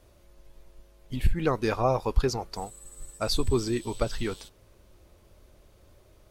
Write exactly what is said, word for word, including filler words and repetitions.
Il fut l'un des rares représentants à s'opposer aux patriotes.